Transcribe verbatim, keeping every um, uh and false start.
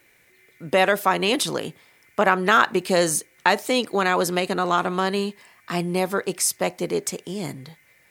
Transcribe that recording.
better financially, but I'm not, because I think when I was making a lot of money, I never expected it to end.